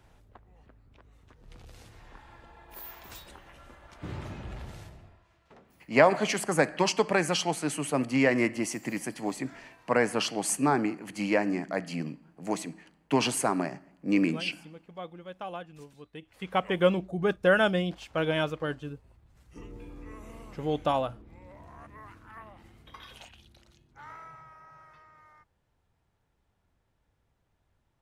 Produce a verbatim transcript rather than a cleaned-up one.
Я вам хочу сказать, то, что произошло с Иисусом в Деянии десять тридцать восемь, произошло с нами в Деянии один восемь. То же самое, не меньше. Ficar pegando o cubo eternamente para ganhar essa partida. Deixa eu voltar lá.